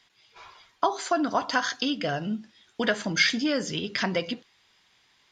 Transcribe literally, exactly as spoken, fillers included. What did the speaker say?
Auch von Rottach-Egern oder vom Schliersee kann der Gipfel